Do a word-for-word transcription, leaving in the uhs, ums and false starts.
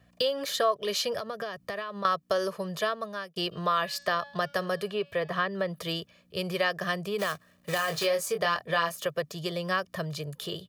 ꯏꯪ ꯁꯣꯛ ꯂꯤꯁꯤꯡ ꯑꯃꯒ ꯇꯔꯥꯃꯥꯄꯜ ꯍꯨꯝꯗ꯭ꯔꯥꯃꯉꯥꯒꯤ ꯃꯥꯔꯆꯇ ꯃꯇꯝ ꯑꯗꯨꯒꯤ ꯄ꯭ꯔꯙꯥꯟ ꯃꯟꯇ꯭ꯔꯤ ꯏꯟꯗꯤꯔꯥ ꯒꯥꯟꯙꯤꯅ ꯔꯥꯖ꯭ꯌ ꯑꯁꯤꯗ ꯔꯥꯁꯇ꯭ꯔꯄꯇꯤꯒꯤ ꯂꯩꯉꯥꯛ ꯊꯝꯖꯤꯟꯈꯤ꯫